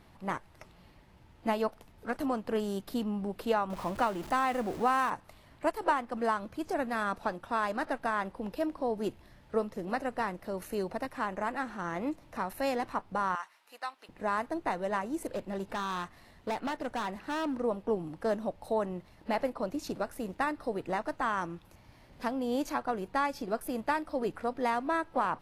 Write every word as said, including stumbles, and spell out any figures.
หนักนายกรัฐมนตรีคิมบูคยอมของเกาหลีใต้ระบุว่ารัฐบาลกำลังพิจารณาผ่อนคลายมาตรการคุมเข้มโควิดรวมถึงมาตรการเคอร์ฟิวภัตตาคารร้านอาหารคาเฟ่และผับบาร์ที่ต้องปิดร้านตั้งแต่เวลา ยี่สิบเอ็ดนาฬิกาและมาตรการห้ามรวมกลุ่มเกินหกคนแม้เป็นคนที่ฉีดวัคซีนต้านโควิดแล้วก็ตามทั้งนี้ชาวเกาหลีใต้ฉีดวัคซีนต้านโควิดครบแล้วมากกว่า